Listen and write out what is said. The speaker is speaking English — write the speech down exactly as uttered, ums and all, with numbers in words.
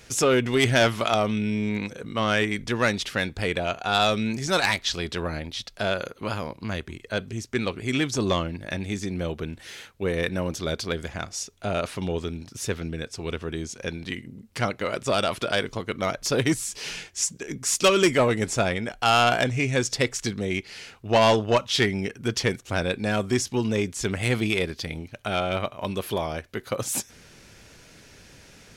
So we have um, my deranged friend Peter. Um, he's not actually deranged. Uh, well, maybe. Uh, he's been. Look, he lives alone, and he's in Melbourne, where no one's allowed to leave the house uh, for more than seven minutes or whatever it is, and you can't go outside after eight o'clock at night. So he's slowly going insane, uh, and he has texted me while watching The tenth Planet. Now, this will need some heavy editing uh, on the fly because.